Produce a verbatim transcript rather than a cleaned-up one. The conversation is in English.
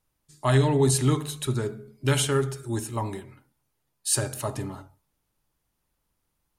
"I always looked to the desert with longing," said Fatima.